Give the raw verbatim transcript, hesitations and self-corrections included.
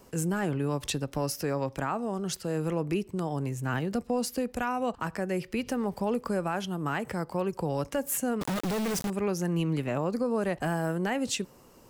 Znaju li uopće da postoji ovo pravo? Ono što je vrlo bitno, oni znaju da postoji pravo, a kada ih pitamo koliko je važna majka, a koliko otac, dobili smo vrlo zanimljive odgovore. E, najveći